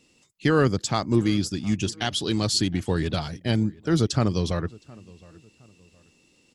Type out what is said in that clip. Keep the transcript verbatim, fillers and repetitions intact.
here are the top movies that you just absolutely must see before you die. And there's a ton of those articles.